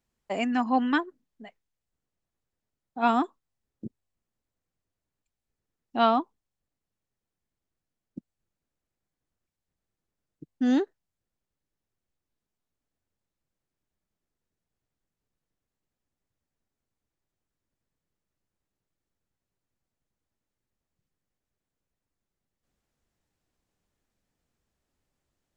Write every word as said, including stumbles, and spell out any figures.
لان هما. اه. اه. هم.